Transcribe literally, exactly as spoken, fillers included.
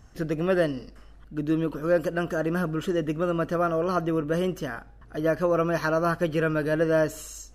degmadan gudoomiye ku-xigeenka dhanka arrimaha bulshada degmada Matabaan oo la hadlay warbaahinta ayaa ka waramay xaaladaha ka jira magaaladaas